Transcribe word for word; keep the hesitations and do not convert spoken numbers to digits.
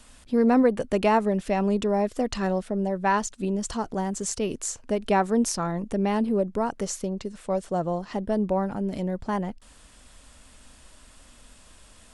He remembered that the Gavrin family derived their title from their vast Venusthat lands estates, that Gavrin Sarn, the man who had brought this thing to the fourth level, had been born on the inner planet.